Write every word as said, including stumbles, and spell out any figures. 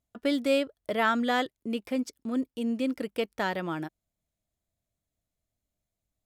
കപിൽ ദേവ് രാംലാൽ നിഖഞ്ച് മുൻ Indian cricket താരമാണ്.